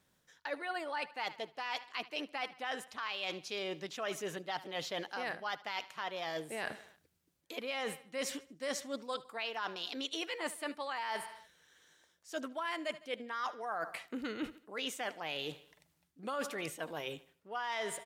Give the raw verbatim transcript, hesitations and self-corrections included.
I really like that, that that, I think that does tie into the choices and definition of yeah. what that cut is. Yeah. It is, this, this would look great on me. I mean, even as simple as, so the one that did not work mm-hmm. recently, most recently, was